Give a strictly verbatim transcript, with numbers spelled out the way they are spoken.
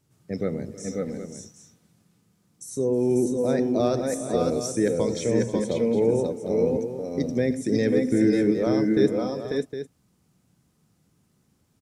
implements. implements. So, so I add uh, C a function to support. Uh, it makes enable to run test.